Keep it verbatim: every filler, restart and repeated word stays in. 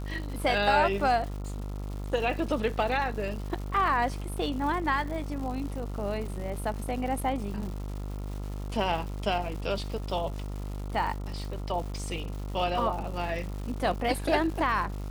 Você Ai, topa? Será que eu tô preparada? Ah, acho que sim. Não é nada de muito coisa. É só pra ser engraçadinho. Tá, tá. Então acho que eu topo. Tá. Acho que eu topo, sim. Bora oh. lá, vai. Então, pra esquentar,